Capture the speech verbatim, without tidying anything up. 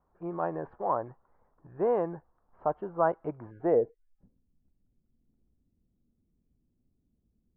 e minus one, then such as I exists